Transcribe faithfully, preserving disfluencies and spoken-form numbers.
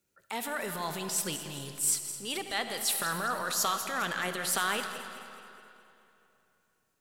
Ever-evolving sleep needs. Need a bed that's firmer or softer on either side?